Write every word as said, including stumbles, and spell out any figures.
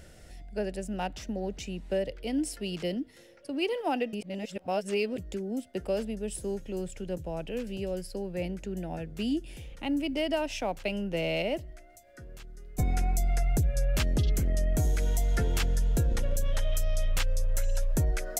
because it is much more cheaper in Sweden. So we didn't want to finish deposit. They were two because we were so close to the border. We also went to Norrby and we did our shopping there.